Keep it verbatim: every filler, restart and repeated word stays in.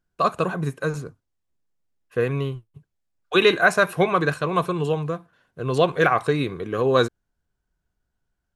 انت اكتر واحد بتتاذى. فاهمني؟ وللاسف هم بيدخلونا في النظام ده، النظام العقيم اللي هو